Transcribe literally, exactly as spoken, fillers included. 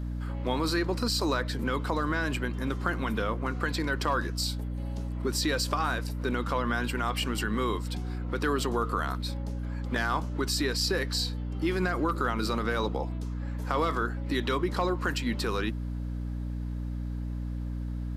One was able to select no color management in the print window when printing their targets. With C S five, the no color management option was removed, but there was a workaround. Now, with C S six, even that workaround is unavailable. However, the Adobe Color Printer utility